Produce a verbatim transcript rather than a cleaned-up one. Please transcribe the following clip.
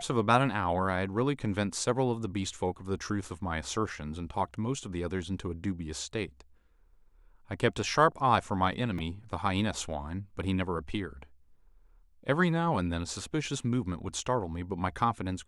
of about an hour, I had really convinced several of the beast folk of the truth of my assertions and talked most of the others into a dubious state. I kept a sharp eye for my enemy, the hyena swine, but he never appeared. Every now and then a suspicious movement would startle me, but my confidence